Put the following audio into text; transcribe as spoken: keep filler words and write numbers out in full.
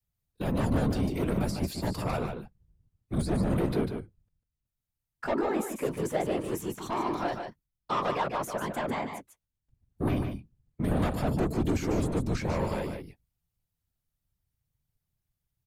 La Normandie et le Massif central, nous aimons les deux. Comment est-ce que vous allez vous y prendre en regardant sur Internet? Oui, mais on apprend beaucoup de choses de bouche à oreille.